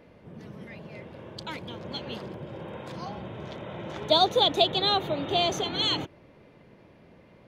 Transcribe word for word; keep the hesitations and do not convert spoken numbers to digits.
Right here. Alright, no, let me. Oh. Delta taking off from K S M F.